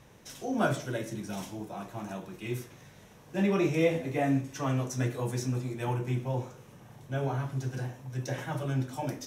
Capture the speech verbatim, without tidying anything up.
almost related example that I can't help but give. Is anybody here, again, trying not to make it obvious and looking at the older people, know what happened to the, the de Havilland Comet?